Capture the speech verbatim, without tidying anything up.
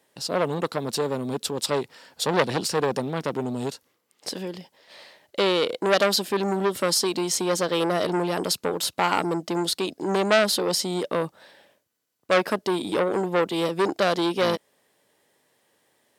så er der nogen, der kommer til at være nummer et, to og tre. Så vil jeg da helst have det af Danmark, der bliver nummer et. Selvfølgelig. Øh, nu er der jo selvfølgelig mulighed for at se det i Sears Arena og alle mulige andre sportsbarer, men det er måske nemmere, så at sige, at boykotte det i år, hvor det er vinter, og det ikke er